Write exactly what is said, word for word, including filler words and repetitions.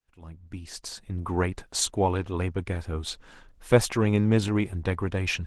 like beasts in great, squalid labor ghettos, festering in misery and degradation.